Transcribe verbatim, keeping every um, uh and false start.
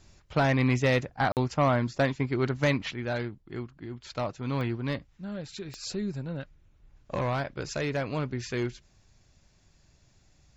playing in his head at all times. Don't you think it would eventually, though, it would, it would start to annoy you, wouldn't it? No, it's just soothing, isn't it? Alright, but say you don't want to be soothed.